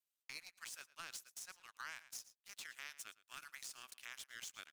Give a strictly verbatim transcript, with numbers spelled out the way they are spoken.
eighty percent less than similar brands. Get your hands on buttery soft cashmere sweater.